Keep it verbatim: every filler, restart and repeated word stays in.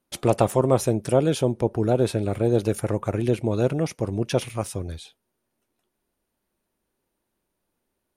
Las plataformas centrales son populares en las redes de ferrocarriles modernos por muchas razones.